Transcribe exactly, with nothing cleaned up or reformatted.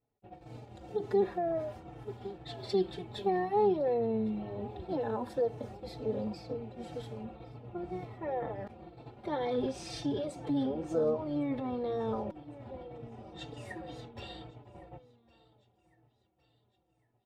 Look at her. She's such a tired. Here, I'll flip it this way and see. Look at her. Guys, she is being so weird right now. She's sleeping.